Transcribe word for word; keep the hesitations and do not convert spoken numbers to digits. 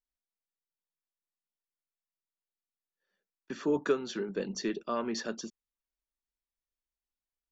Before guns were invented, armies had to